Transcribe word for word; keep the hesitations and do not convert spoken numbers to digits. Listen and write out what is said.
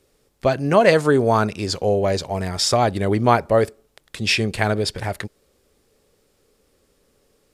But not everyone is always on our side. You know, we might both consume cannabis but have